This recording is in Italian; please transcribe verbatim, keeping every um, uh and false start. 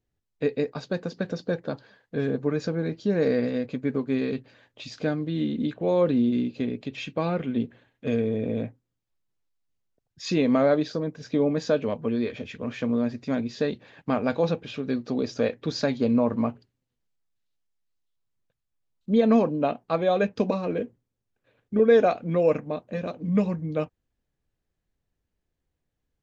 E e aspetta, aspetta, aspetta, ehm, vorrei sapere chi è che vedo che ci scambi i cuori, che che ci parli. Ehm, sì, m'aveva visto mentre scrivevo un messaggio, ma voglio dire, cioè ci conosciamo da una settimana, chi sei? Ma la cosa più assurda di tutto questo è: tu sai chi è Norma? Mia nonna aveva letto male. Non era Norma, era nonna.